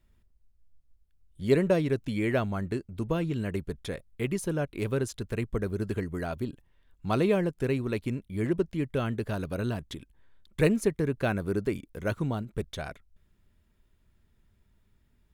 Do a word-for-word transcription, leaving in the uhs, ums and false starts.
இரண்டாயிரத்து ஏழாம் ஆண்டு துபாயில் நடைபெற்ற எடிசலாட் எவரெஸ்ட் திரைப்பட விருதுகள் விழாவில், மலையாளத் திரையுலகின் எழுபத்து எட்டு ஆண்டுகால வரலாற்றில் ட்ரெண்ட்செட்டருக்கான விருதை ரஹ்மான் பெற்றார்.